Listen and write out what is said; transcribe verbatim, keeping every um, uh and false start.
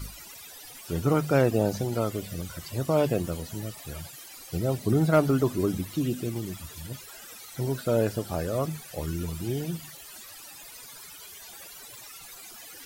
왜 그럴까에 대한 생각을 저는 같이 해봐야 된다고 생각해요. 왜냐하면 보는 사람들도 그걸 느끼기 때문이거든요. 한국 사회에서 과연 언론이